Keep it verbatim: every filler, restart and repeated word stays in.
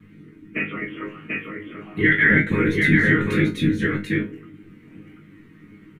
Your error code is two zero two two zero two.